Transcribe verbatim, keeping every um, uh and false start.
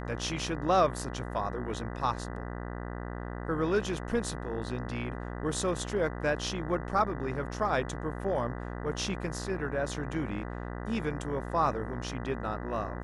That she should love such a father was impossible. Her religious principles, indeed, were so strict that she would probably have tried to perform what she considered as her duty, even to a father whom she did not love.